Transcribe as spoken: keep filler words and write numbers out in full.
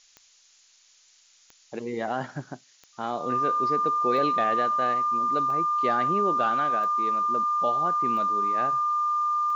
अरे यार हाँ, उसे उसे तो कोयल कहा जाता है। मतलब भाई क्या ही वो गाना गाती है, मतलब बहुत ही मधुर यार।